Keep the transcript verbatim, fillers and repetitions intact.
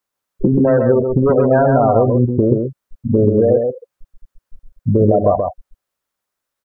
Il n'avait plus rien à redouter des êtres de là-bas.